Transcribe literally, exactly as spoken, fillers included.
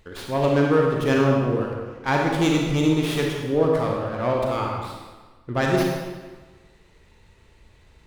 while a member of the General Board, advocated painting the ship's war color at all times, and by this